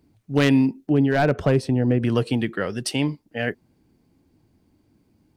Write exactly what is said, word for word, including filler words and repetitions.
when when you're at a place and you're maybe looking to grow the team,